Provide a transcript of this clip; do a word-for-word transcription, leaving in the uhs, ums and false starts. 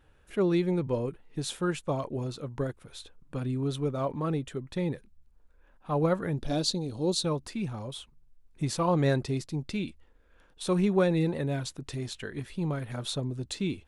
After leaving the boat, his first thought was of breakfast, but he was without money to obtain it. However, in passing a wholesale tea house, he saw a man tasting tea. So he went in and asked the taster if he might have some of the tea.